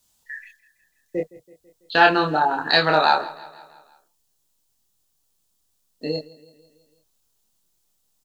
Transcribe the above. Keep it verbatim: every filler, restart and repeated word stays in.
Já não dá, é verdade. É,